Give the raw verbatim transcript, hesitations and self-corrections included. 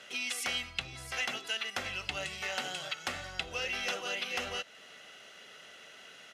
Isim Fenotalin Hilon Waria Waria Waria